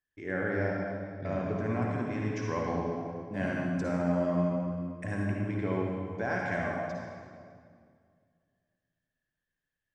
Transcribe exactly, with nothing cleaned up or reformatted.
area, uh, but they're not gonna be any trouble, and, um, and we go back out